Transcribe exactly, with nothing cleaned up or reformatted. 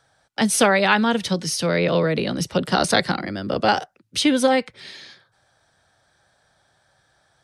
And sorry, I might have told this story already on this podcast. I can't remember. But she was like,